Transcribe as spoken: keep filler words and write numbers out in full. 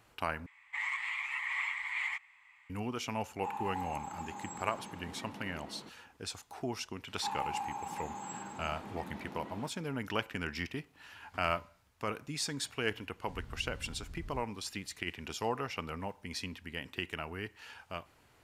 time. We know there's an awful lot going on and they could perhaps be doing something else. It's of course going to discourage people from uh, locking people up. I'm not saying they're neglecting their duty, uh, but these things play out into public perceptions. If people are on the streets creating disorders and they're not being seen to be getting taken away, uh,